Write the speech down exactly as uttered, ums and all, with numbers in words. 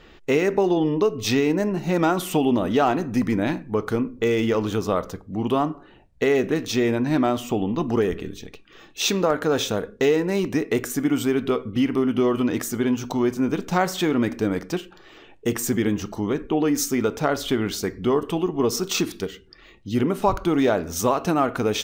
E balonunda C'nin hemen soluna yani dibine, bakın E'yi alacağız artık buradan. E de C'nin hemen solunda buraya gelecek. Şimdi arkadaşlar E neydi? Eksi bir üzeri bir bölü dördün eksi birinci kuvveti nedir? Ters çevirmek demektir. Eksi birinci kuvvet. Dolayısıyla ters çevirirsek dört olur. Burası çifttir. yirmi faktöriyel zaten arkadaşlar